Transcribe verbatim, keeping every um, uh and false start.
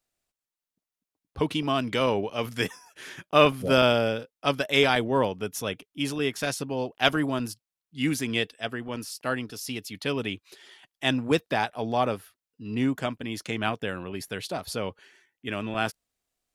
Pokemon Go of the of yeah. the of the A I world that's like easily accessible. Everyone's using it. Everyone's starting to see its utility. And with that, a lot of new companies came out there and released their stuff. So, you know, in the last